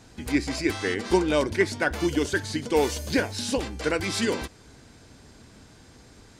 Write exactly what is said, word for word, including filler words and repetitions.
diecisiete con la orquesta cuyos éxitos ya son tradición.